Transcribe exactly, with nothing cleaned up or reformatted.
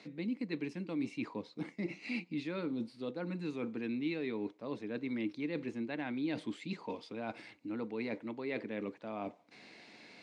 vení que te presento a mis hijos. Y yo totalmente sorprendido, digo, Gustavo Cerati me quiere presentar a mí a sus hijos. O sea, no lo podía, no podía creer lo que estaba